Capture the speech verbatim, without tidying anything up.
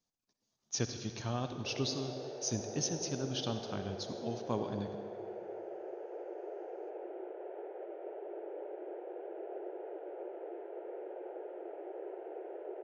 Zertifikat und Schlüssel sind essenzielle Bestandteile zum Aufbau einer